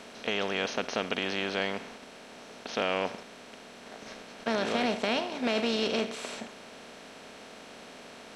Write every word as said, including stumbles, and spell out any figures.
alias that somebody's using. So. Well, if like, anything, maybe it's